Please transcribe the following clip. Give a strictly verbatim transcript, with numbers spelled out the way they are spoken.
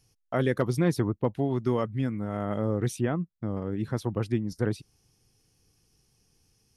Олег, а вы знаете, вот по поводу обмена, э, россиян, э, их освобождения из России